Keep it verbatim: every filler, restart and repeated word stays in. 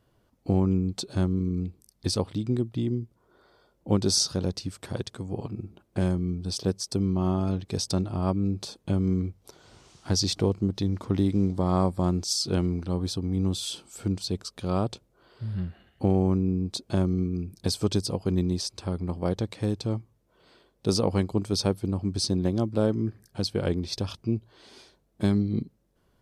und ähm, ist auch liegen geblieben und ist relativ kalt geworden. Ähm, das letzte Mal gestern Abend, ähm, als ich dort mit den Kollegen war, waren es, ähm, glaube ich, so minus fünf, sechs Grad. Mhm. Und ähm, es wird jetzt auch in den nächsten Tagen noch weiter kälter. Das ist auch ein Grund, weshalb wir noch ein bisschen länger bleiben, als wir eigentlich dachten. Ähm,